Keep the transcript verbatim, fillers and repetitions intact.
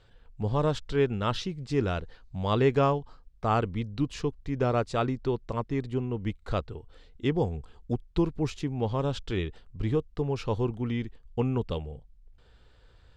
মহারাষ্ট্রের নাসিক জেলার মালেগাঁও তার বিদ্যুৎশক্তি দ্বারা চালিত তাঁতের জন্য বিখ্যাত এবং উত্তর পশ্চিম মহারাষ্ট্রের বৃহত্তম শহরগুলির অন্যতম।